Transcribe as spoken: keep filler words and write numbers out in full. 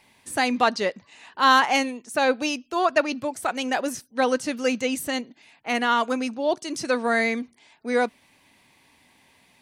same budget. Uh, and so we thought that we'd book something that was relatively decent. And uh, when we walked into the room, we were